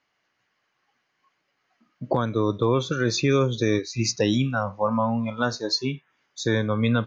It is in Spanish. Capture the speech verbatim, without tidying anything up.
Cuando dos residuos de cisteína forman un enlace así, se denomina